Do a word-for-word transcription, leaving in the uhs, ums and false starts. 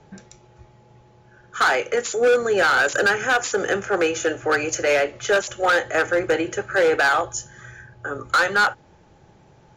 Hi, it's Lynn Liaz, and I have some information for you today I just want everybody to pray about. Um, I'm not